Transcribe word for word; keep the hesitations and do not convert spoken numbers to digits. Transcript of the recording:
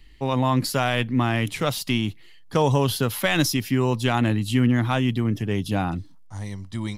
alongside my trusty co-host of Fantasy Fuel, John Eddie Junior How you doing today, John? I am doing